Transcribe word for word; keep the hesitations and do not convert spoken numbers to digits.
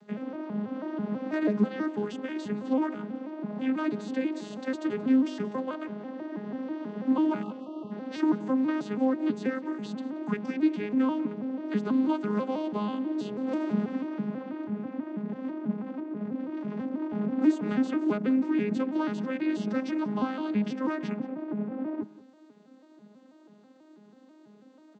Pentagon Air Force Base in Florida. The United States tested a new superweapon. MOAB, short for Massive Ordnance Airburst, quickly became known as the mother of all bombs. This massive weapon creates a blast radius stretching a mile in each direction.